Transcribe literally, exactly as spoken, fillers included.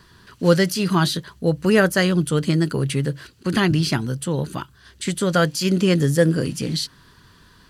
我的计划是我不要再用昨天那个我觉得不太理想的做法去做到今天的任何一件事。